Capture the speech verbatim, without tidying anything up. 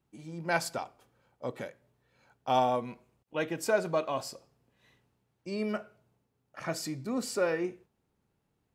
he messed up. Okay. Um, like it says about Asa. Im Hasidusei